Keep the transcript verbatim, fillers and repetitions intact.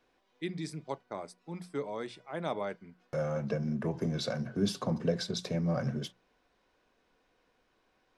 in diesen Podcast und für euch einarbeiten. Äh, denn Doping ist ein höchst komplexes Thema, ein höchst